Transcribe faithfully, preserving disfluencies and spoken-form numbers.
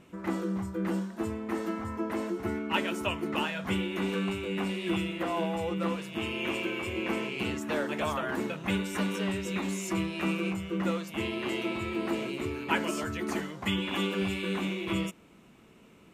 I got stung by a bee. Oh, those bees, they're I darn nuisances, you see. Those bees. I'm allergic to bees.